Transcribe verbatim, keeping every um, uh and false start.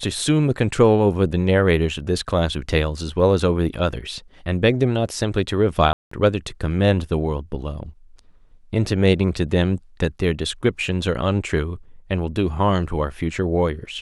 to assume the control over the narrators of this class of tales as well as over the others, and beg them not simply to revile, but rather to commend the world below, intimating to them that their descriptions are untrue and will do harm to our future warriors.